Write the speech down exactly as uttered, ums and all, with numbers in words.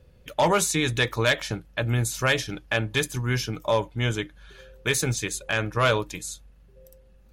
It oversees the collection, administration and distribution of music licenses and royalties.